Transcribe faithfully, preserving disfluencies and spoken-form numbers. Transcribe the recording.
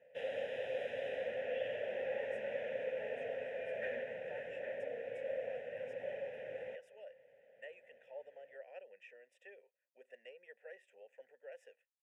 Guess what? Now you can call them on your auto insurance too, with the Name Your Price tool from Progressive.